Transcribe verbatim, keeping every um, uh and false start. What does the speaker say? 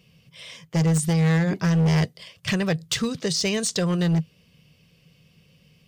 that is there on that kind of a tooth of sandstone, and